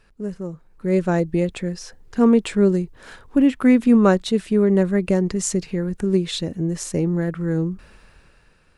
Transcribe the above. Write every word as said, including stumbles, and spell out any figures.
Little, grave-eyed Beatrice, tell me truly, would it grieve you much if you were never again to sit here with Alicia in this same red room?